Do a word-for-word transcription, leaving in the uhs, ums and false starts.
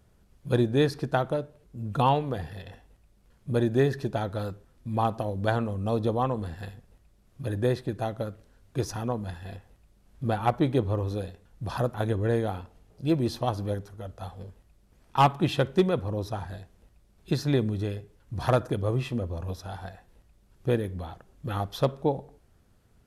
मेरी देश की ताकत गांव में है, मेरी देश की ताकत माताओं, बहनों, नौजवानों में है, मेरे देश की ताकत किसानों में है। मैं आप ही के भरोसे भारत आगे बढ़ेगा, ये विश्वास व्यक्त करता हूँ। आपकी शक्ति में भरोसा है, इसलिए मुझे भारत के भविष्य में भरोसा है। फिर एक बार मैं आप सबको